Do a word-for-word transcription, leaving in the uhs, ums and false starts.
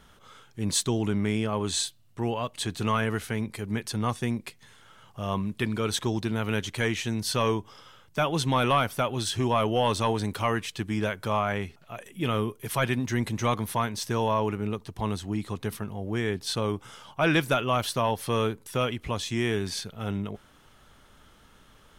installed in me. I was brought up to deny everything, admit to nothing, um, didn't go to school, didn't have an education. So that was my life. That was who I was. I was encouraged to be that guy. I, you know, if I didn't drink and drug and fight and steal, I would have been looked upon as weak or different or weird. So I lived that lifestyle for thirty plus years. And